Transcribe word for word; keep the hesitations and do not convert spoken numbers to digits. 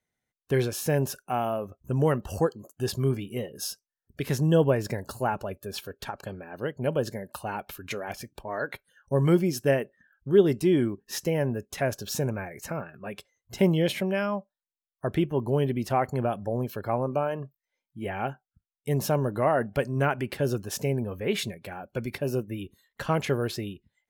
there's a sense of the more important this movie is, because nobody's going to clap like this for Top Gun Maverick. Nobody's going to clap for Jurassic Park or movies that really do stand the test of cinematic time. Like ten years from now, are people going to be talking about Bowling for Columbine? Yeah, in some regard, but not because of the standing ovation it got, but because of the controversy